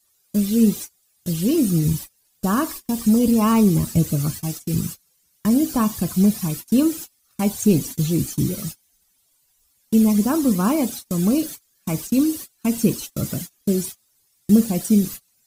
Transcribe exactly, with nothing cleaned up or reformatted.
жить жизнью так, как мы реально этого хотим, а не так, как мы хотим хотеть жить ее. Иногда бывает, что мы хотим хотеть что-то, то есть мы хотим